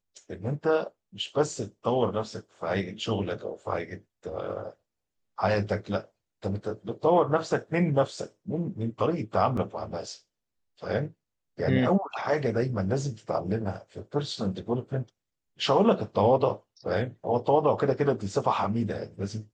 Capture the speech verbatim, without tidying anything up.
إن أنت مش بس تطور نفسك في هيئة شغلك أو في هيئة آه، حياتك، لا، أنت بت- بتطور نفسك من نفسك، من من طريقة تعاملك مع الناس. فاهم؟ يعني امم. أول حاجة دايما لازم تتعلمها في البيرسونال ديفلوبمنت، مش هقول لك التواضع، فاهم؟ هو التواضع كده كده دي صفة حميدة، يعني لازم